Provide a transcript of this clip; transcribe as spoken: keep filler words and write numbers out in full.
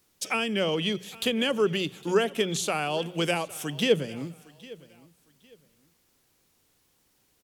I know you can never be reconciled without forgiving.